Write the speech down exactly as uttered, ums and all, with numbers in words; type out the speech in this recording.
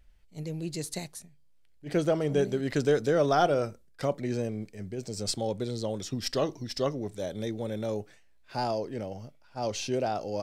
and then we just texting. Because I mean, the, the, because there there are a lot of companies in, in business and small business owners who struggle who struggle with that, and they want to know how you know how should I or